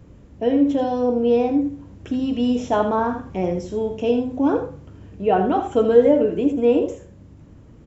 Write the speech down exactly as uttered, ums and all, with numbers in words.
Ng Ser Miang P V Sharma and Choo Keng Kwang you are not familiar with these names